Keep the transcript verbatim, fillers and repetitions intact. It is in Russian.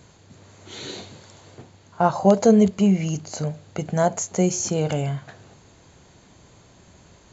охота на певицу пятнадцатая серия